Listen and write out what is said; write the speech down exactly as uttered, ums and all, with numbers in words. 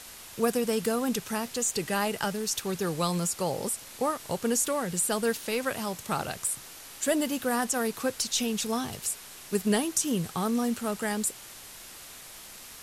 Whether they go into practice to guide others toward their wellness goals or open a store to sell their favorite health products, Trinity grads are equipped to change lives with nineteen online programs